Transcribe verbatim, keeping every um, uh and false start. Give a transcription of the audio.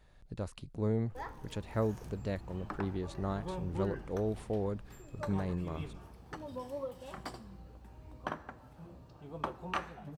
The dusky gloom, which had held the deck on the previous night, enveloped all forward of the mainmast.